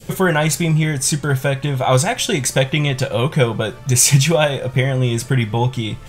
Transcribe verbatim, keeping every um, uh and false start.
For an Ice Beam here, it's super effective. I was actually expecting it to Oko, but Decidueye apparently is pretty bulky.